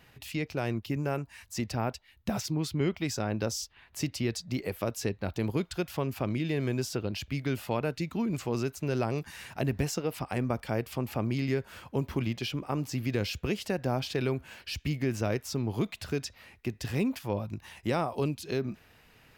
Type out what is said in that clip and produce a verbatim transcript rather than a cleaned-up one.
mit vier kleinen Kindern. Zitat, das muss möglich sein, das zitiert die F A Z. Nach dem Rücktritt von Familienministerin Spiegel fordert die Grünen-Vorsitzende Lang eine bessere Vereinbarkeit von Familie und politischem Amt. Sie widerspricht der Darstellung, Spiegel sei zum Rücktritt gedrängt worden. Ja, und ähm,